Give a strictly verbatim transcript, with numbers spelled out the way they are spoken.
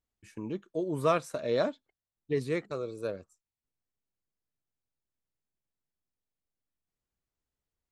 düşündük. O uzarsa eğer geceye kalırız, evet.